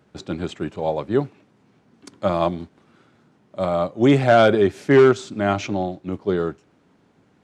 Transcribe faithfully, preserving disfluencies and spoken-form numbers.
in history to all of you. Um, uh, we had a fierce national nuclear